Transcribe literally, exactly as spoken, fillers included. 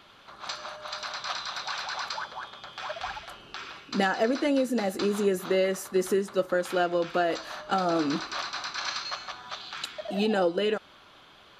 Now, everything isn't as easy as this. This is the first level, but, um, you know, later